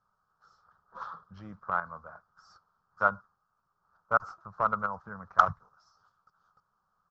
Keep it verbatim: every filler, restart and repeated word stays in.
g prime of x. Okay? That's the fundamental theorem of calculus.